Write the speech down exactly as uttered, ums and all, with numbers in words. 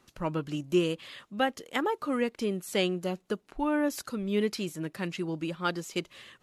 probably there. But am I correct in saying that the poorest communities in the country will be hardest hit